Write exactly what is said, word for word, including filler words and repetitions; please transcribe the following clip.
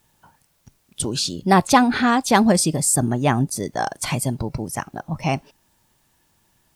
主席，那将他将会是一个什么样子的财政部部长了 OK。